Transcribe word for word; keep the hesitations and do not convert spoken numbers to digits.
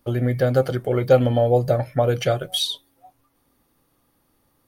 სალიმიდან და ტრიპოლიდან მომავალ დამხმარე ჯარებს.